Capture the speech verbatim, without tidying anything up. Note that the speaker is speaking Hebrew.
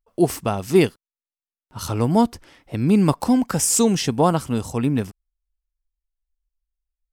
עוף באוויר. החלומות הם מין מקום קסום שבו אנחנו יכולים לבקר.